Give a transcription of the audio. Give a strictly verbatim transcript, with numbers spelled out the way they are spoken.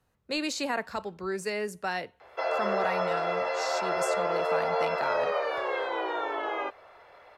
Maybe she had a couple bruises, but from what I know, she was totally fine, thank God.